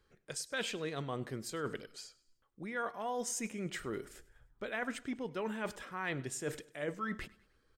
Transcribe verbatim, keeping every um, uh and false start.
especially among conservatives. We are all seeking truth, but average people don't have time to sift every piece